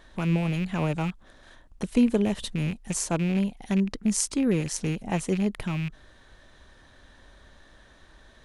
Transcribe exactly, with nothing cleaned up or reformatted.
One morning, however, the fever left me as suddenly and mysteriously as it had come.